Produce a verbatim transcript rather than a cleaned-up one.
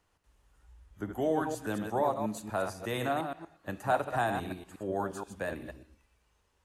The gorge then broadens past Dana and Tatopani towards Beni.